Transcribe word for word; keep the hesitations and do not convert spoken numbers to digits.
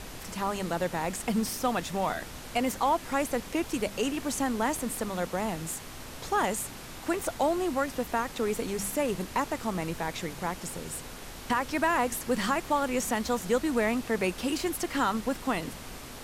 Italian leather bags, and so much more. And is all priced at fifty to eighty percent less than similar brands. Plus, Quince only works with factories that use safe and ethical manufacturing practices. Pack your bags with high-quality essentials you'll be wearing for vacations to come with Quince.